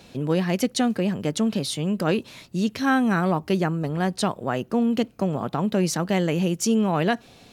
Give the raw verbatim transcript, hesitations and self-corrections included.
會喺即將舉行嘅中期選舉，以卡瓦諾嘅任命咧作為攻擊共和黨對手嘅利器之外咧，